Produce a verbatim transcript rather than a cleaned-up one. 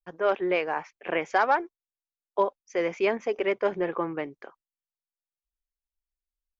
¿A dos legas rezaban o se decían secretos del convento?